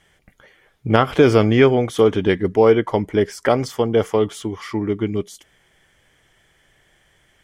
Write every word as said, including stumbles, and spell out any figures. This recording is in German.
Nach der Sanierung sollte der Gebäudekomplex ganz von der Volkshochschule genutzt werden.